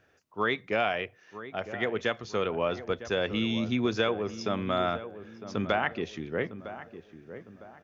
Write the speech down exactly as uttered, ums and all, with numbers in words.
Great guy. Great I forget guy. which episode it was, but uh, he he was out with some uh, some back issues, right? Some back issues, right?